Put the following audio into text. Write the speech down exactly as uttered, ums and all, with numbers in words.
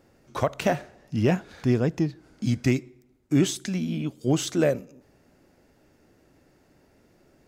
Kotka. Ja, det er rigtigt. I det østlige Rusland.